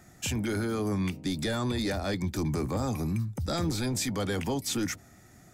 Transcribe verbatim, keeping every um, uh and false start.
Menschen gehören, die gerne ihr Eigentum bewahren, dann sind sie bei der Wurzel